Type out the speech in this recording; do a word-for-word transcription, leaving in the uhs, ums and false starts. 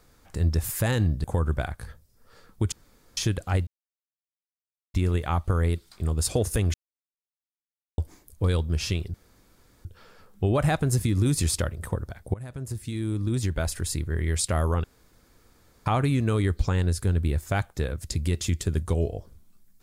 and defend quarterback, which should ideally operate, you know, this whole thing, oiled machine. Well, what happens if you lose your starting quarterback? What happens if you lose your best receiver, your star runner? How do you know your plan is going to be effective to get you to the goal?